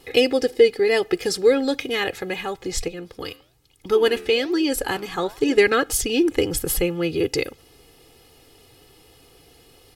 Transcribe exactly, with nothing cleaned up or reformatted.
able to figure it out because we're looking at it from a healthy standpoint. But when a family is unhealthy, they're not seeing things the same way you do.